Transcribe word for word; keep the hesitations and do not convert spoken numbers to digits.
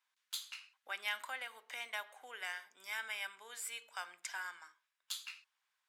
Wanyankole hupenda kula nyama ya mbuzi kwa mtama.